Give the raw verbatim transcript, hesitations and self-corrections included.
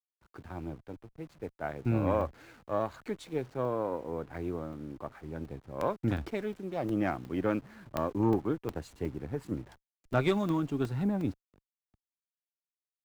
그 다음에부터 또 폐지됐다 해서 네. 어, 학교 측에서 어, 다이원과 관련돼서 특혜를 네. 준 게 아니냐 뭐 이런 어, 의혹을 또 다시 제기를 했습니다. 나경원 의원 쪽에서 해명이